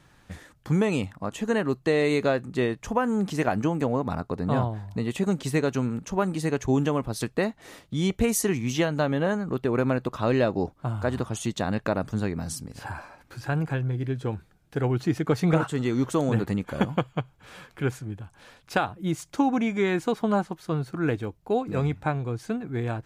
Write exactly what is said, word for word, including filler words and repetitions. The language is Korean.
분명히 최근에 롯데가 이제 초반 기세가 안 좋은 경우가 많았거든요. 어. 근데 이제 최근 기세가 좀 초반 기세가 좋은 점을 봤을 때 이 페이스를 유지한다면은 롯데 오랜만에 또 가을 야구까지도 아. 갈 수 있지 않을까라는 분석이 많습니다. 자, 부산 갈매기를 좀 들어볼 수 있을 것인가? 그렇죠. 이제 육성원도 네. 되니까요. 그렇습니다. 자, 이 스토브 리그에서 손아섭 선수를 내줬고 네. 영입한 것은 외야